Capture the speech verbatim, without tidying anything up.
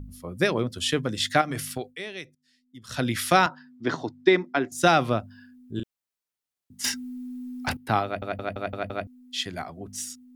מפואר, רואים אותו יושב בלשכה המפוארת, עם חליפה וחותם על צו, אתר של הערוץ